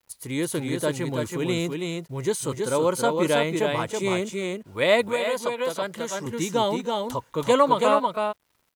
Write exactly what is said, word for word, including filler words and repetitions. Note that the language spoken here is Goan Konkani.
शास्त्रीय संगीताचे मैफलींत म्हज्या सतरा वर्सां पिरायेच्या भाचयेन वेगवेगळ्या सप्तकांतल्यो श्रुती गावन थक्क केलो म्हाका.